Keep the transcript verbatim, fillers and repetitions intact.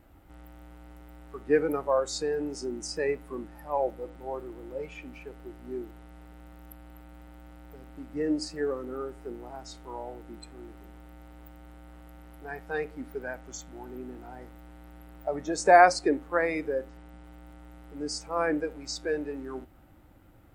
forgiven of our sins and saved from hell, but Lord, a relationship with you that begins here on earth and lasts for all of eternity. And I thank you for that this morning, and I, I would just ask and pray that in this time that we spend in your